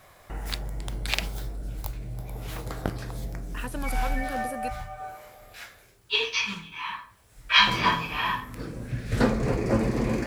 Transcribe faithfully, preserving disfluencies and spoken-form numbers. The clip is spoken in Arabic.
حاسه مع صحابي ان انا هتبسط جدا.